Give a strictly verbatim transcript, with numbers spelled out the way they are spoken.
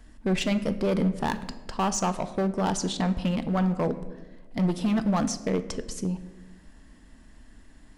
Roshenka did, in fact, toss off a whole glass of champagne at one gulp, and became at once very tipsy.